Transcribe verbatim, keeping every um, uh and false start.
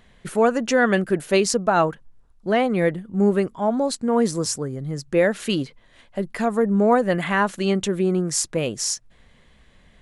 Before the German could face about, Lanyard, moving almost noiselessly in his bare feet, had covered more than half the intervening space.